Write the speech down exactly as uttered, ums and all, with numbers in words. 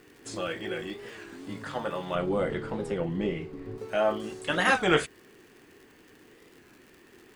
It's like, you know, you, you comment on my work, you're commenting on me. Um, and there have been a few